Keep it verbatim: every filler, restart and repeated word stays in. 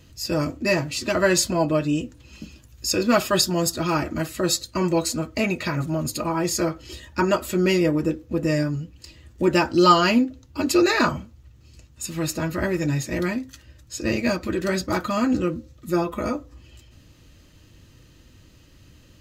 So there, she's got a very small body. So it's my first Monster High, my first unboxing of any kind of Monster High. So I'm not familiar with it, with the, um, with that line until now. It's the first time for everything, I say, right? So there you go. Put the dress back on, a little Velcro.